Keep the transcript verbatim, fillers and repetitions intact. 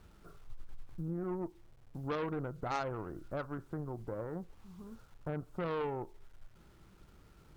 you wrote in a diary every single day. Mm-hmm. And so